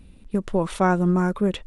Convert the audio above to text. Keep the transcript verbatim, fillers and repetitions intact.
Your poor father, Margaret.